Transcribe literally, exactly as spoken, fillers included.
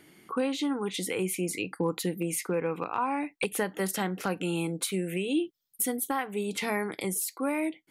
equation, which is A C is equal to V squared over R, except this time plugging in two V. Since that V term is squared,